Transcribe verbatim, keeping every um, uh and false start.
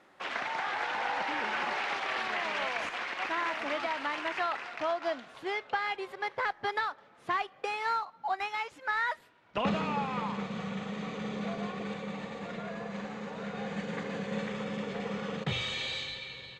さあ、それでは参りましょう。東軍スーパーリズムタップの採点をお願いします。どうぞ。